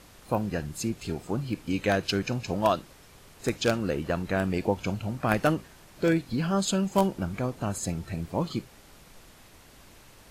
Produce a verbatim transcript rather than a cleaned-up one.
放人質條款協議嘅最終草案。即將離任嘅美國總統拜登對以哈雙方能夠達成停火協